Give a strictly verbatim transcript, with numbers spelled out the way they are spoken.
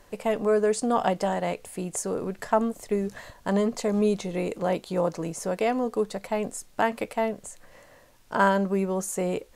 account where there's not a direct feed, so it would come through an intermediary like Yodlee. So again, we'll go to accounts, bank accounts, and we will say